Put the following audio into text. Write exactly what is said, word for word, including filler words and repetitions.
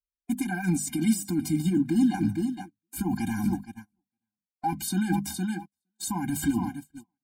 Är era önskelistor till julbilen? Frågade han. Absolut, absolut, svarade Flo.